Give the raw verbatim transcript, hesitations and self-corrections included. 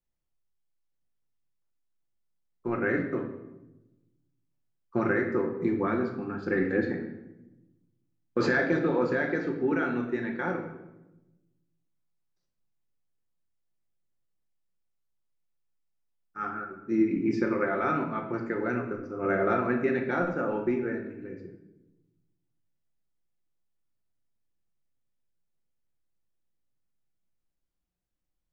Correcto, correcto. Igual es con nuestra iglesia. O sea que su, o sea que su cura no tiene cargo. Ajá, y, y se lo regalaron. Ah, pues qué bueno que se lo regalaron. ¿Él tiene casa o vive en la iglesia?